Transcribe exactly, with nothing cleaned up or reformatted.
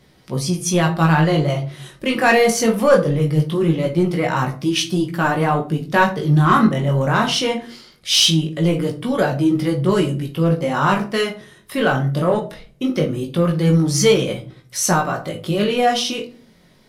Poziția paralele, prin care se văd legăturile dintre artiștii care au pictat în ambele orașe și legătura dintre doi iubitori de arte, filantropi, întemeitori de muzee, Sava Techelia și